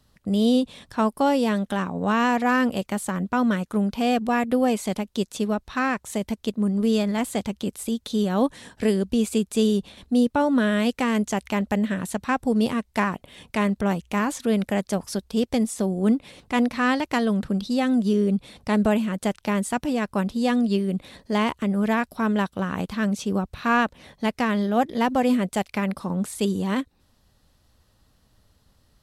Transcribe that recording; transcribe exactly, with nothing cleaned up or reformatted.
นี้เขาก็ยังกล่าวว่าร่างเอกสารเป้าหมายกรุงเทพว่าด้วยเศรษฐกิจชีวภาคเศรษฐกิจหมุนเวียนและเศรษฐกิจสีเขียวหรือ บี ซี จี มีเป้าหมายการจัดการปัญหาสภาพภูมิอากาศการปล่อยก๊าซเรือนกระจกสุทธิเป็นศูนย์การค้าและการลงทุนที่ยั่งยืนการบริหารจัดการทรัพยากรที่ยั่งยืนและอนุรักษ์ความหลากหลายทางชีวภาพและการลดและบริหารจัดการของเสีย